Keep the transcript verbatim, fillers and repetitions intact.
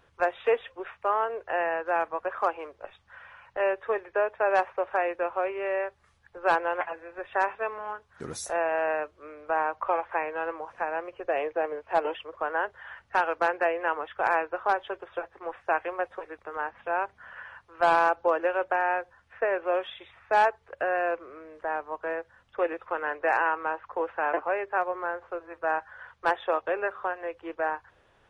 و شش بوستان در واقع خواهیم داشت. تولیدات و دست‌آفریدی‌های زنان عزیز شهرمون درست. و کارآفرینان محترمی که در این زمینه تلاش میکنن تقریبا در این نمایشگاه عرضه خواهد شد به صورت مستقیم و تولید به مصرف و بالغ بر سه هزار و ششصد در واقع تولید کننده اعم از کوثرهای توانمندسازی و مشاغل خانگی و